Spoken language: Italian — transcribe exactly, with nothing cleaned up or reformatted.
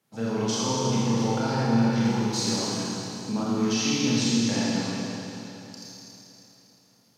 Avevo lo scopo di provocare una rivoluzione, ma non riuscii nel suo intento.